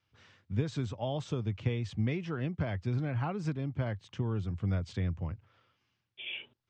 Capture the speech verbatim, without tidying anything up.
this is also the case. Major impact, isn't it? How does it impact tourism from that standpoint?